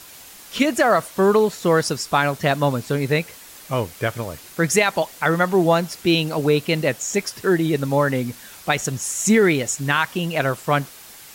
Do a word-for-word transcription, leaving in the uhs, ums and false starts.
Kids are a fertile source of Spinal Tap moments, don't you think? Oh, definitely. For example, I remember once being awakened at six thirty in the morning by some serious knocking at our front